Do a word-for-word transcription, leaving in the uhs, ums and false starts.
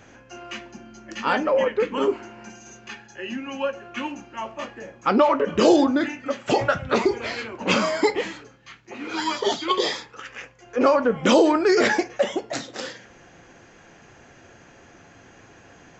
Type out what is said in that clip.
I know what to do. And you know what to do? Now fuck that. I know what to do, nigga. Fuck that. You know what to do? You know what to do, nigga.